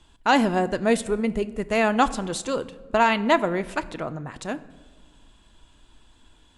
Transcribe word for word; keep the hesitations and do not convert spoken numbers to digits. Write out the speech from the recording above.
I have heard that most women think that they are not understood, but I never reflected on the matter.